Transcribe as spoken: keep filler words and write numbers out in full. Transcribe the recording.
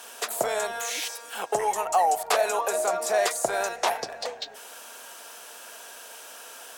Finn, pst, Ohren auf, Dello ist am Texten.